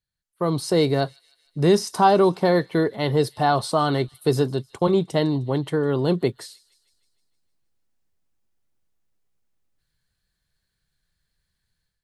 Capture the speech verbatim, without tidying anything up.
from Sega. This title character and his pal Sonic visit the twenty ten Winter Olympics.